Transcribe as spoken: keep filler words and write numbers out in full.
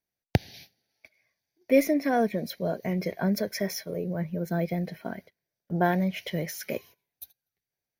This intelligence work ended unsuccessfully when he was identified, but managed to escape.